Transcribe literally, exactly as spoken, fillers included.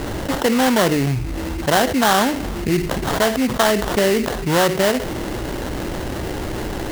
the memory. Right now it's thirty-five K water